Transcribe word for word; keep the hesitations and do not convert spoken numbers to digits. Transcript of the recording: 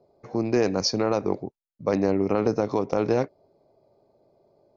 Erakunde nazionala dugu, baina lurraldeetako taldeak...